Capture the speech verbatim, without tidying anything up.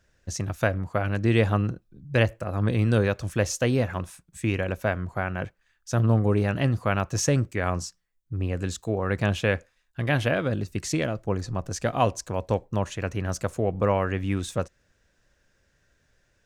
med sina fem stjärnor. Det är det han berättar. Han är nöjd att de flesta ger han fyra eller fem stjärnor. Sen om någon går igen en stjärna, att det sänker hans medelscore. Det kanske, han kanske är väldigt fixerad på liksom att det ska, allt ska vara top notch hela tiden. Han ska få bra reviews för att